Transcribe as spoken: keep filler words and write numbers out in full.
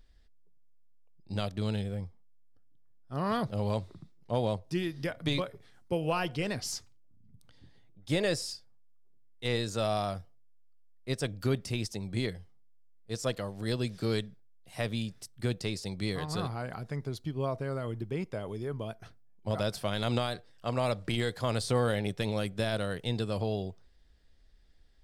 Not doing anything. I don't know. Oh, well. Oh, well. Do, do, Be, but, but why Guinness? Guinness is, uh, it's a good tasting beer. It's like a really good, heavy, good tasting beer. I, it's a, I, I think there's people out there that would debate that with you, but. Well, that's fine. I'm not, I'm not a beer connoisseur or anything like that or into the whole